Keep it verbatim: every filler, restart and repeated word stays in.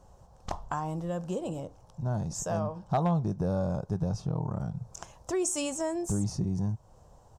I ended up getting it. Nice. So, and how long did the did that show run? Three seasons. Three seasons.